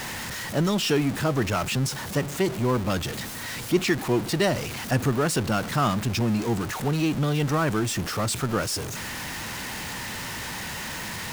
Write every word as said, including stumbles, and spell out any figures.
And they'll show you coverage options that fit your budget. Get your quote today at Progressive dot com to join the over twenty-eight million drivers who trust Progressive.